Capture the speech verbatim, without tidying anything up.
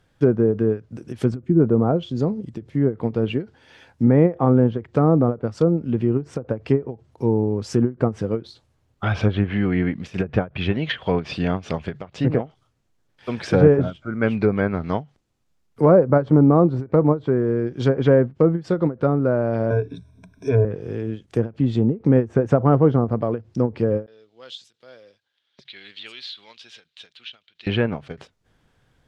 de, de, de, de, il faisait plus de dommages, disons, il était plus euh, contagieux, mais en l'injectant dans la personne, le virus s'attaquait aux, aux cellules cancéreuses. Ah, ça j'ai vu, oui, oui. Mais c'est de la thérapie génique, je crois aussi, hein. Ça en fait partie, Ok. non? Donc ça, c'est J'ai- un peu le même domaine, non? Ouais, ben, je me demande, je sais pas, moi, j'ai- j'ai- j'avais pas vu ça comme étant de la euh, thérapie génique, mais c'est c'est la première fois que j'en entends parler. Donc, euh, Ouais, je sais pas. euh, Parce que les virus, souvent, tu sais, ça, ça touche un peu tes gènes, en fait.